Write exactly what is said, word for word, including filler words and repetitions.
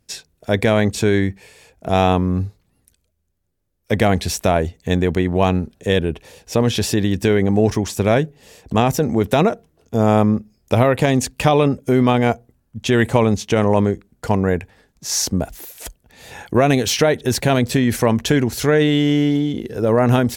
are going to um, are going to stay, and there'll be one added. Someone's just said, are you doing Immortals today? Martin, we've done it. Um, the Hurricanes, Cullen, Umaga, Jerry Collins, Jonah Lomu, Conrad Smith. Running It Straight is coming to you from two till three. The run home